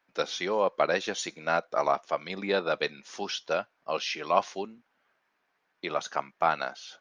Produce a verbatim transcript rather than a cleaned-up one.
documentació apareix assignat a la família de vent-fusta, el xilòfon i les campanes.